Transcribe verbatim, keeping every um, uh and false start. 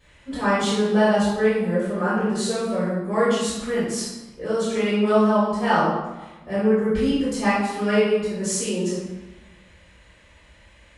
Sometimes she would let us bring her from under the sofa her gorgeous prints illustrating Wilhelm Tell, and would repeat the text relating to the scenes